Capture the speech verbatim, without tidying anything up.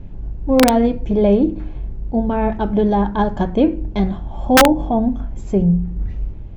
Murali Pillai, Umar Abdullah Al Khatib and Ho Hong Sing.